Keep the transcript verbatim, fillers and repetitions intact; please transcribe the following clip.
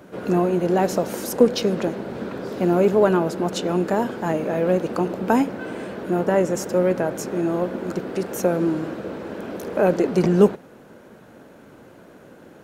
you know, in the lives of school children. You know, even when I was much younger, I, I read The Concubine. You know, that is a story that, you know, depicts um, uh, the, the look